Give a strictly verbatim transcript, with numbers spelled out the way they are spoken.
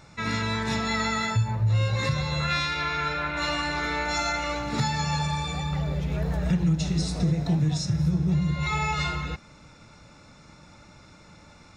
Anoche estuve conversando